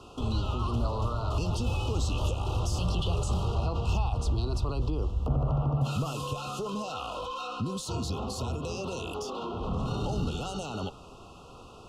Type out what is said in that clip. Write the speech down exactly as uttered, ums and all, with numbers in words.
Into Pussycats. Thank you, Jackson. I help cats, man. That's what I do. My Cat from Hell. New season Saturday at eight. Only on Animal.